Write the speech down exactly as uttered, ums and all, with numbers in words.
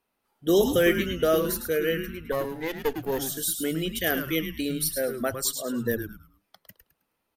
Though herding dogs currently dominate the courses, many champion teams have mutts on them.